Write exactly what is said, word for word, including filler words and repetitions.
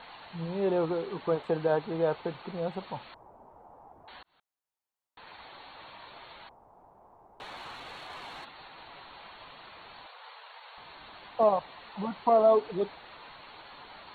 Ele, eu, eu conheci ele desde a época de criança, pô. Ó, vou te falar, vou,